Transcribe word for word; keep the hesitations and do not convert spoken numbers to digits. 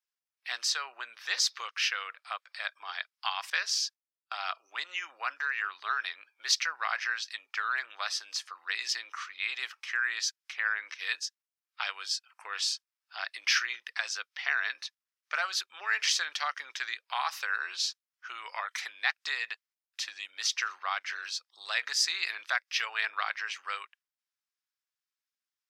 And so when this book showed up at my office, uh, When You Wonder You're Learning, Mister Rogers' Enduring Lessons for Raising Creative, Curious, Caring Kids, I was, of course, uh, intrigued as a parent, but I was more interested in talking to the authors who are connected to the Mister Rogers legacy. And in fact, Joanne Rogers wrote